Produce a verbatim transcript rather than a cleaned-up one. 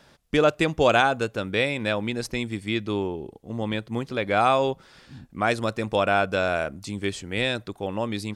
pela temporada também, né? O Minas tem vivido um momento muito legal, mais uma temporada de investimento, com nomes